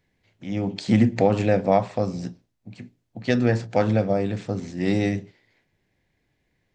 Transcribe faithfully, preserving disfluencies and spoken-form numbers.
e o que ele pode levar a fazer, o que, o que a doença pode levar ele a fazer.